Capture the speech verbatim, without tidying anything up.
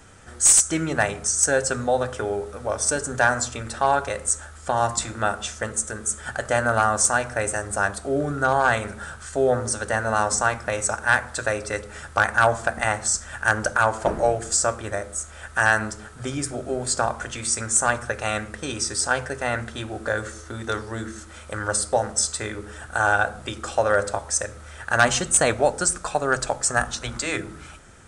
stimulate certain molecule, well, certain downstream targets far too much. For instance, adenylyl cyclase enzymes, all nine forms of adenylyl cyclase are activated by alpha S and alpha O F subunits, and these will all start producing cyclic A M P. So cyclic A M P will go through the roof in response to uh, the cholera toxin. And I should say, what does the cholera toxin actually do?